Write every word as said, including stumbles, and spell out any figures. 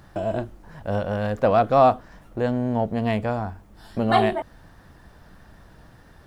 เออเออเออแต่ว่าก็เรื่องงบยังไงก็มึงว่าไง